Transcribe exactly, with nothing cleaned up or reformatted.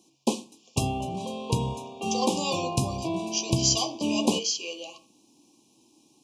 Черная любовь, шестьдесят девятая серия.